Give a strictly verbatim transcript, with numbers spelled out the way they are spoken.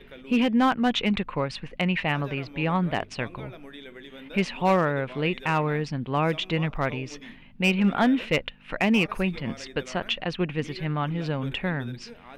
He had not much intercourse with any families beyond that circle. His horror of late hours and large dinner parties made him unfit for any acquaintance but such as would visit him on his own terms.